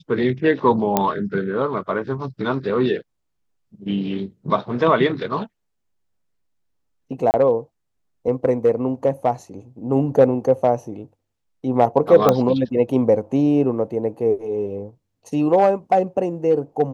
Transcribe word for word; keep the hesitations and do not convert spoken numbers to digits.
experiencia como emprendedor, me parece fascinante, oye, y bastante valiente, ¿no? Y claro, emprender nunca es fácil, nunca, nunca es fácil. Y más porque pues Además, uno le tiene que invertir, uno tiene que... Si uno va a va a emprender como